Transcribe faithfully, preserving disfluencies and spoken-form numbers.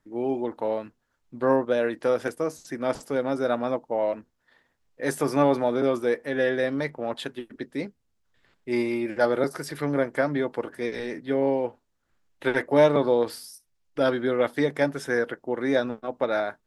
Google, con Burberry y todos estos, sino esto además de la mano con estos nuevos modelos de L L M como ChatGPT. Y la verdad es que sí fue un gran cambio porque yo recuerdo los, la bibliografía que antes se recurría, ¿no? Para